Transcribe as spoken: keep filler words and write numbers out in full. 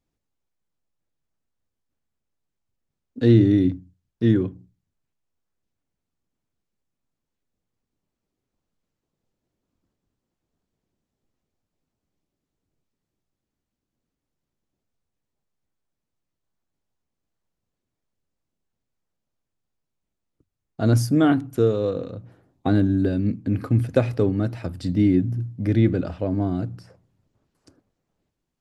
اي اي. ايوه. انا سمعت آه، عن ال... انكم فتحتوا متحف جديد قريب الاهرامات.